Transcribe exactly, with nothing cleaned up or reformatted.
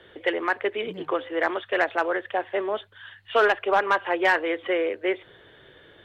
telemarketing y consideramos que las labores que hacemos son las que van más allá de ese, de ese